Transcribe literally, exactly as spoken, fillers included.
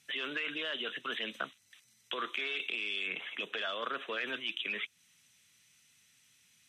La decisión del día de ayer se presenta porque eh, el operador Refue Energy, quien es